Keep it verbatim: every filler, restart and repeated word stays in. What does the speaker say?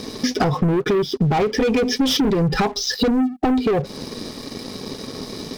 ist auch möglich, Beiträge zwischen den Tabs hin und her